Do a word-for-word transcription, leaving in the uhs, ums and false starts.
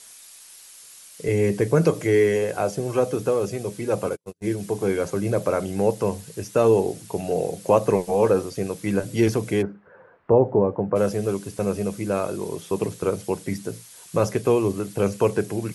Eh, te cuento que hace un rato estaba haciendo fila para conseguir un poco de gasolina para mi moto. He estado como cuatro horas haciendo fila y eso que es poco a comparación de lo que están haciendo fila los otros transportistas, más que todos los del transporte público.